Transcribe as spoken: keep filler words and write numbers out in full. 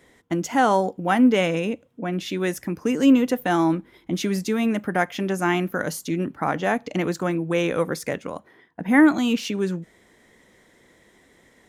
until one day when she was completely new to film and she was doing the production design for a student project and it was going way over schedule. Apparently she was